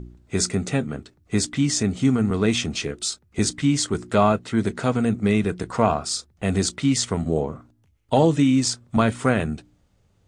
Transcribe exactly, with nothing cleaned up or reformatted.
his contentment, his peace in human relationships, his peace with God through the covenant made at the cross, and his peace from war. All these, my friend,